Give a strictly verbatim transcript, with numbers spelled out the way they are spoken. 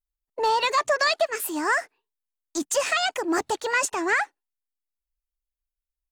メールが届いてますよ。いち早く持ってきましたわ。